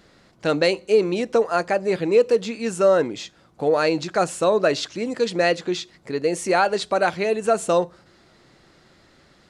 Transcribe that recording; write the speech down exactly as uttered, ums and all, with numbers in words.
Também emitam a caderneta de exames, com a indicação das clínicas médicas credenciadas para a realização